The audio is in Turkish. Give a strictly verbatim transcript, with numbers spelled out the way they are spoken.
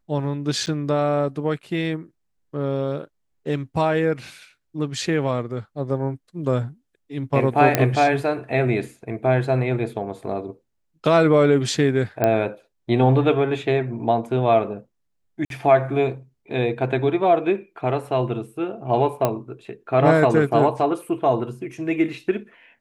Onun dışında dur bakayım, e, Empire'lı bir şey vardı. Adını unuttum da, Empire, İmparatorluğu bir şey. Empires and Allies. Empires and Allies olması lazım. Galiba öyle bir şeydi. Evet. Yine onda da böyle şey mantığı vardı. Üç farklı e, kategori vardı. Kara saldırısı, hava saldırısı, şey, kara Evet, saldırısı, evet, hava evet. saldırısı, su saldırısı. Üçünü de geliştirip